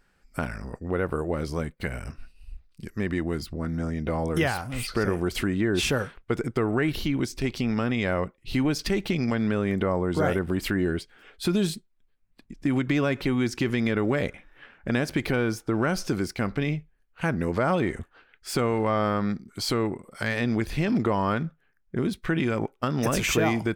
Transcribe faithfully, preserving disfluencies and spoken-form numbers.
I don't know, whatever it was, like uh, maybe it was one million dollars yeah, spread over three years. Sure. But at the rate he was taking money out, he was taking one million dollars right. out every three years. So there's, it would be like he was giving it away. And that's because the rest of his company had no value. So, um, so, and with him gone, it was pretty unlikely that